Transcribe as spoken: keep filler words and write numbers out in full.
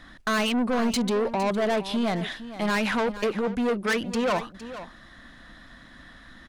I am going to do all that I can, and I hope it will be a great deal.